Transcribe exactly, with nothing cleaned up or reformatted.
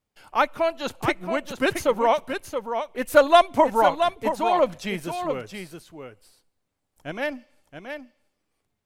I can't just pick can't which, just bits, pick of which rock. bits of rock. It's a lump of it's rock. A lump it's of all rock. of Jesus' it's all words. Of Jesus' words. Amen? Amen?